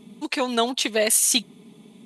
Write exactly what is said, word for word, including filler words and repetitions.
que eu não tivesse